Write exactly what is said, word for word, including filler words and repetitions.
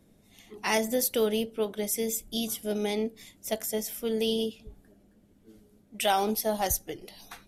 As the story progresses, each woman successfully drowns her husband.